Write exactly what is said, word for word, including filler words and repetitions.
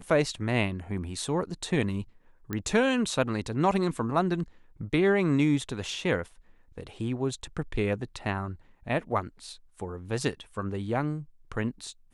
red-faced man whom he saw at the tourney returned suddenly to Nottingham from London, bearing news to the sheriff that he was to prepare the town at once for a visit from the young Prince